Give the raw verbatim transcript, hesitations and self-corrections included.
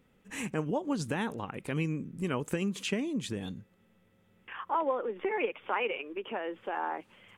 And what was that like? I mean, you know, things changed then. Oh, well, it was very exciting because uh,